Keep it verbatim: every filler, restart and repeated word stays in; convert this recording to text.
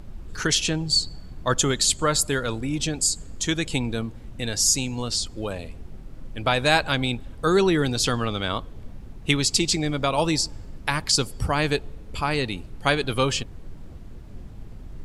Christians are to express their allegiance to the kingdom in a seamless way. And by that, I mean earlier in the Sermon on the Mount, he was teaching them about all these acts of private piety, private devotion.